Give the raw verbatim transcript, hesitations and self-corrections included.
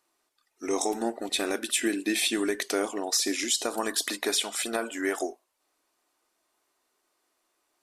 Le roman contient l'habituel défi au lecteur lancé juste avant l'explication finale du héros.